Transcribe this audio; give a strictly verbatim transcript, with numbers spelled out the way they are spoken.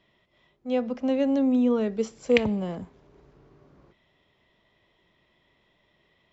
необыкновенно милая бесценная